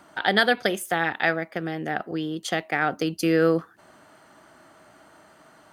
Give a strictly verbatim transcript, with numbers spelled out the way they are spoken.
Another place that I recommend that we check out, they do